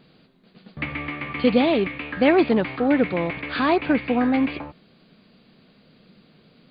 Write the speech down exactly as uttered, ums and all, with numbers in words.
Today, there is an affordable, high-performance